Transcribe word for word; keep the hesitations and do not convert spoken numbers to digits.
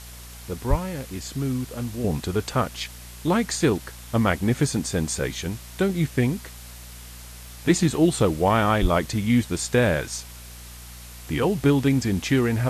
The briar is smooth and warm to the touch, like silk, a magnificent sensation, don't you think? This is also why I like to use the stairs. The old buildings in Turin have